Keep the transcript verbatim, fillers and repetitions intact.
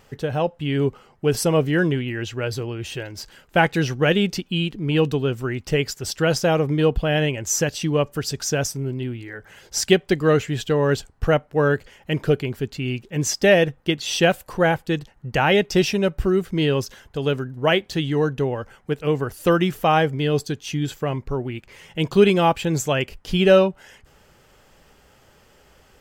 to help you with some of your New Year's resolutions. Factor's ready-to-eat meal delivery takes the stress out of meal planning and sets you up for success in the new year. Skip the grocery stores, prep work, and cooking fatigue. Instead, get chef-crafted, dietitian-approved meals delivered right to your door with over thirty-five meals to choose from per week, including options like keto,